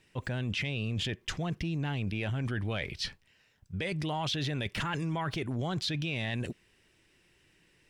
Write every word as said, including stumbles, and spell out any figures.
unchanged at twenty ninety a hundredweight. Big losses in the cotton market once again.